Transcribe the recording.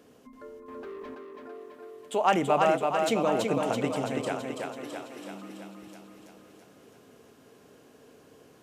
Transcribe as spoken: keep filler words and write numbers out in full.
做阿里巴巴，尽管我跟团队经常讲。